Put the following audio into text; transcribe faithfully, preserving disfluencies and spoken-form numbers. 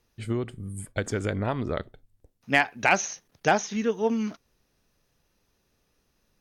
wird, als er seinen Namen sagt. Ja, das, das wiederum